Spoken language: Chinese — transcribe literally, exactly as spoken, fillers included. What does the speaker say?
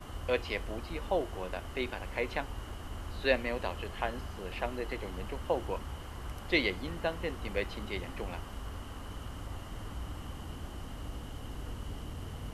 而且不计后果的非法的开枪，虽然没有导致他人死伤的这种严重后果，这也应当认定为情节严重了。